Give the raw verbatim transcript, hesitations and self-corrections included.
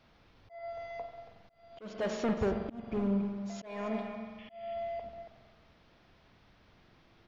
Just a simple beeping sound.